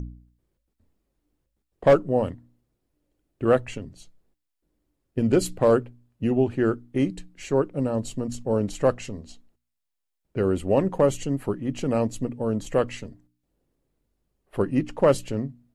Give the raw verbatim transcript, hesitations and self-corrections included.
Part one. Directions. In this part, you will hear eight short announcements or instructions. There is one question for each announcement or instruction. For each question,